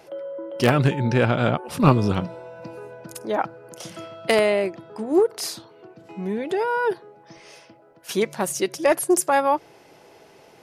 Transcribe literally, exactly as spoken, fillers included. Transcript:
gerne in der Aufnahme sein. Ja, äh, gut, müde, viel passiert die letzten zwei Wochen.